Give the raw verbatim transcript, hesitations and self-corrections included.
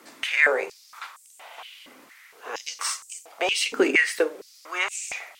caring. Uh, it's, it basically is the wish